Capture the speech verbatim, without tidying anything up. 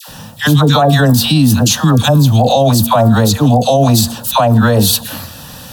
Here's what God guarantees, that true repentance will always find grace. It will always find grace.